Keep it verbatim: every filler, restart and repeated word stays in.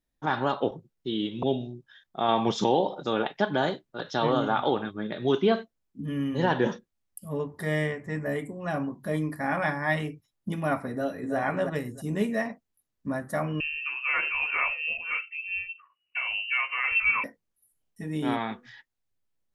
vàng là ổn thì mua uh, một số rồi lại cất đấy, rồi chờ ừ. giá ổn rồi mình lại mua tiếp, ừ. thế là được. Ok, thế đấy cũng là một kênh khá là hay, nhưng mà phải đợi giá nó về chín x đấy. Mà trong thế thì à,